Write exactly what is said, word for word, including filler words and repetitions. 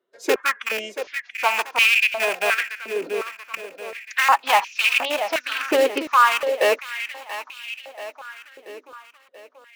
Typically, from the point of view, uh, yes, you need to be certified.